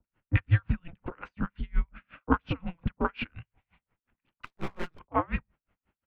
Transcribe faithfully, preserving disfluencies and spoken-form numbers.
if you're feeling depressed or if you are struggling with depression. Because I